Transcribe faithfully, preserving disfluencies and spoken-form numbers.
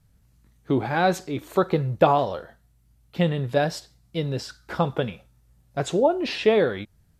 who has a frickin' dollar can invest in this company. That's one share.